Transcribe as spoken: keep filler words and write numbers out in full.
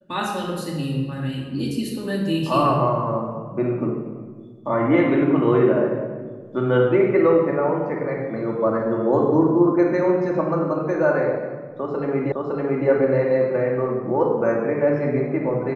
पास वालों से नहीं हो पा रहे हैं, ये चीज तो मैं देख ही हाँ रहा हूँ। हाँ हाँ बिल्कुल। हाँ ये बिल्कुल हो ही रहा है। जो नजदीक के लोग थे ना उनसे कनेक्ट नहीं हो पा रहे हैं, जो बहुत दूर दूर के थे उनसे संबंध बनते जा रहे हैं। सोशल मीडिया पे नए नए फ्रेंड और बहुत बेहतरीन ऐसी गिनती पहुंच रही